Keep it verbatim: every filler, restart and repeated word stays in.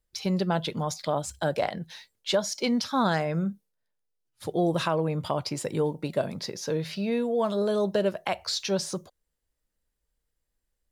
Tinder Magic Masterclass again, just in time for all the Halloween parties that you'll be going to. So if you want a little bit of extra support,